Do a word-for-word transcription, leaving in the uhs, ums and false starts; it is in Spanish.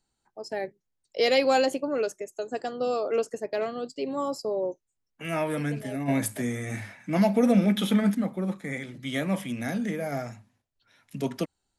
O sea, ¿era igual así como los que están sacando, los que sacaron últimos o No, sí obviamente tenía no, diferencia? este, no me acuerdo mucho, solamente me acuerdo que el villano final era Doctor.